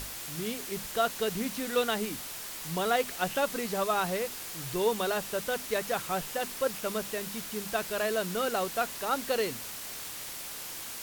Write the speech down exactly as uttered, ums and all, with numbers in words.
मी इतका कधी चिडलो नाही. मला एक असा फ्रीज हवा आहे जो मला सतत त्याच्या हास्यास्पद समस्यांची चिंता करायला न लावता काम करेल.